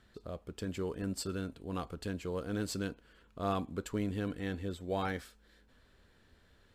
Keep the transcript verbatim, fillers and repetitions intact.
a potential incident, well not potential, an incident um, between him and his wife.